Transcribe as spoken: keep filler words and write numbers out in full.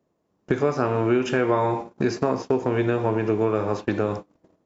because I'm a wheelchair bound it's not so convenient for me to go to the hospital